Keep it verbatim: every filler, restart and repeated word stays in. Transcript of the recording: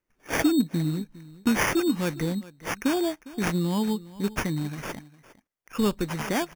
Сім днів і сім годин школа знову відчинилася. Хлопець взяв